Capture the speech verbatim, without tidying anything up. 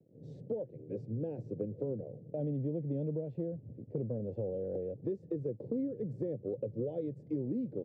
sparking this massive inferno. I mean, if you look at the underbrush here, it could have burned this whole area. This is a clear example of why it's illegal